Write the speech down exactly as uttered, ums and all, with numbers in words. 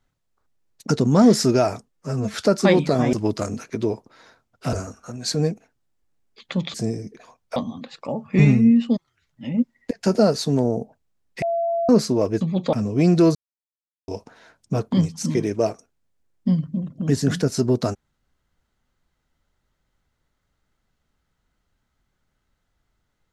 あと、マウスが、あの、二つボタン、はいはい。ボタンだけど、あ、なんですよね。一つ別にあなんですか？うん。へえ、そうなんですね。でただ、その、マウスは別、ボタン。あの、Windows を う Mac につんうん。ければ、うんうんうん別にうん。二つボタン